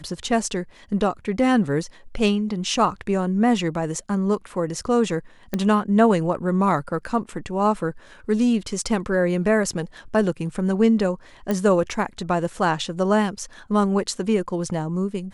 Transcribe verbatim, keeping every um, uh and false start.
of Chester and Doctor Danvers, pained and shocked beyond measure by this unlooked-for disclosure, and not knowing what remark or comfort to offer, relieved his temporary embarrassment by looking from the window, as though attracted by the flash of the lamps, among which the vehicle was now moving.